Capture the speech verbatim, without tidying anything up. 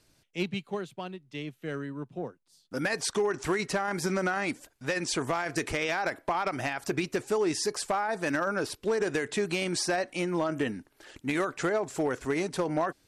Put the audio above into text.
A P correspondent Dave Ferry reports. The Mets scored three times in the ninth, then survived a chaotic bottom half to beat the Phillies six five and earn a split of their two-game set in London. New York trailed four three until Mark